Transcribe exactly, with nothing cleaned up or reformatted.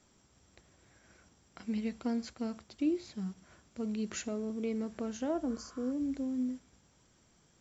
американская актриса погибшая во время пожара в своем доме